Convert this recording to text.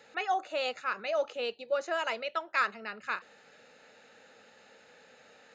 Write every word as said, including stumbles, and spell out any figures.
ไม่โอเคค่ะไม่โอเคกิฟต์วอเชอร์อะไรไม่ต้องการทั้งนั้นค่ะ